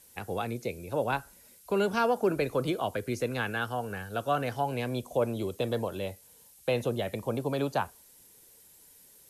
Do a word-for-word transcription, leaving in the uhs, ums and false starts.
นะผมว่าอันนี้เจ๋งดีเขาบอกว่าคุณนึกภาพว่าคุณเป็นคนที่ออกไปพรีเซนต์งานหน้าห้องนะแล้วก็ในห้องนี้มีคนอยู่เต็มไปหมดเลยเป็นส่วนใหญ่เป็นคนที่คุณไม่รู้จัก